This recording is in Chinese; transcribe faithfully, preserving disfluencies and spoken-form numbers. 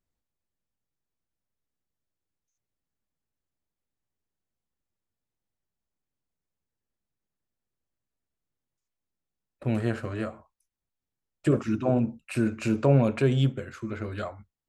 动了些手脚，就只动只只动了这一本书的手脚。